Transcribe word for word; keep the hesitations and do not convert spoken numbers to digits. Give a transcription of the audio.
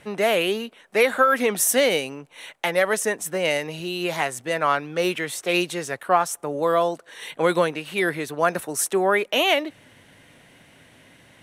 One day, they heard him sing, and ever since then, he has been on major stages across the world, and we're going to hear his wonderful story and